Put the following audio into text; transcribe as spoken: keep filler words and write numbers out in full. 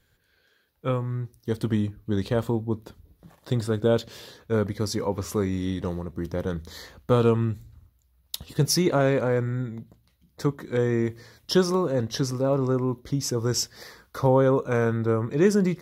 Um, you have to be really careful with things like that, uh, because you obviously don't want to breathe that in. But um, you can see I, I took a chisel and chiseled out a little piece of this coil, and um, it is indeed